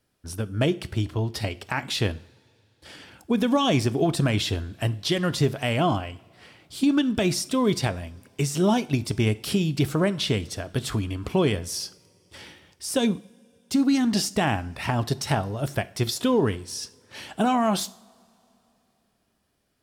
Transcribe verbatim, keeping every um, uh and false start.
that make people take action. With the rise of automation and generative A I, human-based storytelling is likely to be a key differentiator between employers. So, do we understand how to tell effective stories? And are our